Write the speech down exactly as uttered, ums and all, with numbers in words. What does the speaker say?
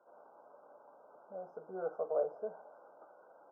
There's the beautiful glacier.